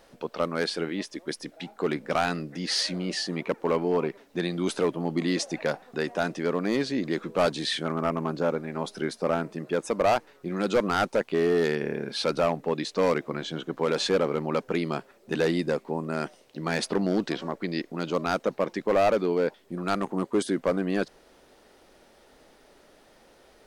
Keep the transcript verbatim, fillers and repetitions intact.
potranno essere visti questi piccoli, grandissimissimi capolavori dell'industria automobilistica dai tanti veronesi. Gli equipaggi si fermeranno a mangiare nei nostri ristoranti in Piazza Bra in una giornata che sa già un po' di storico, nel senso che poi la sera avremo la prima della Ida con il maestro Muti, insomma, quindi una giornata particolare dove in un anno come questo di pandemia